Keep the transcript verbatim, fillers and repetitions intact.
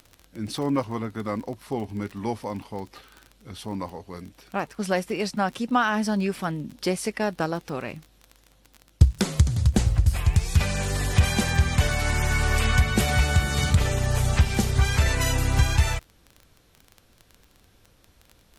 En Sondag wil ek dit dan opvolg met lof aan God, Sondagoggend. Right, ons luister eers na Keep My Eyes on You van Jessica Dalla Torre.